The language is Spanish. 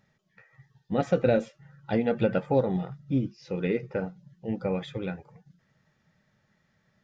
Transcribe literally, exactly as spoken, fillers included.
Más atrás hay una plataforma y, sobre esta, un caballo blanco.